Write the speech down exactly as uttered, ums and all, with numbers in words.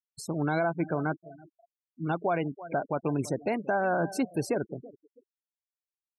Son una gráfica, una, una cuatro mil setenta existe, ¿cierto?